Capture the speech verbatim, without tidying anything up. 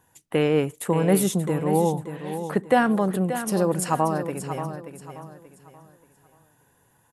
때 조언해 주신 대로 그때 한번 좀 구체적으로 잡아와야 되겠네요.